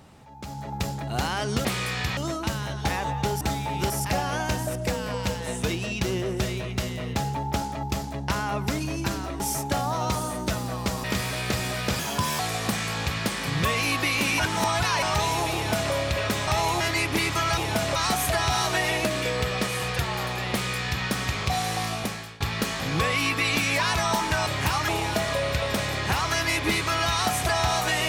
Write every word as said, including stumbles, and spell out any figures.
I look at the, the sky faded. I restart. Maybe what I owe. Oh, many people are starving. Maybe I don't know how many, how many people are starving.